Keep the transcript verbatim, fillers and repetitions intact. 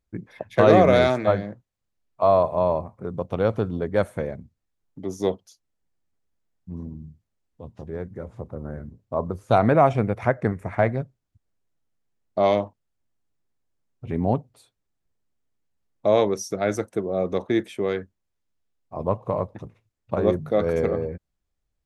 طيب حجارة ماشي طيب. يعني. اه اه البطاريات الجافة يعني. بالظبط. مم. بطاريات جافة تمام. طب بتستعملها عشان تتحكم في حاجة؟ اه. ريموت؟ اه بس عايزك تبقى دقيق شوية. أدق أكتر. أدق طيب أكتر. آه